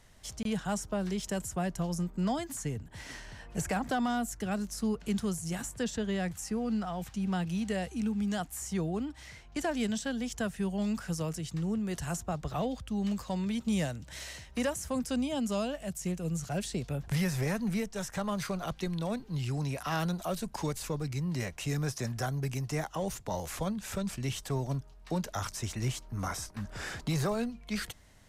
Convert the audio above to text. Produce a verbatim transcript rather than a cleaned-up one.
Die Haspa-Lichter zweitausendneunzehn. Es gab damals geradezu enthusiastische Reaktionen auf die Magie der Illumination. Italienische Lichterführung soll sich nun mit Haspa-Brauchtum kombinieren. Wie das funktionieren soll, erzählt uns Ralf Schepe. Wie es werden wird, das kann man schon ab dem neunten Juni ahnen, also kurz vor Beginn der Kirmes, denn dann beginnt der Aufbau von fünf Lichttoren und achtzig Lichtmasten. Die sollen die